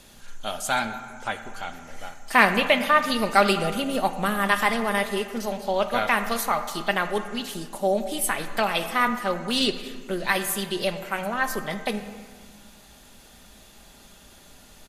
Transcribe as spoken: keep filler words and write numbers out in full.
สร้างภัยคุกคามอย่างไรบ้างค่ะนี่เป็นท่าทีของเกาหลีเหนือที่มีออกมานะคะในวันอาทิตย์คุณทรงโพสต์ว่าการทดสอบขีปนาวุธวิถีโค้งพิสัยไกลข้ามทวีปหรือ ไอ ซี บี เอ็ม ครั้งล่าสุดนั้นเป็น